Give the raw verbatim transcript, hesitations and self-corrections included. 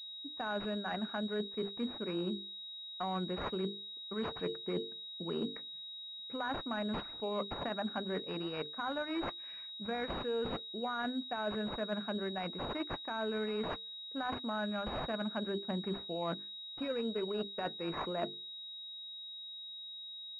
one thousand nine hundred fifty-three on the sleep-restricted week, plus minus four thousand seven hundred eighty-eight calories, versus one thousand seven hundred ninety-six calories, plus minus seven hundred twenty-four during the week that they slept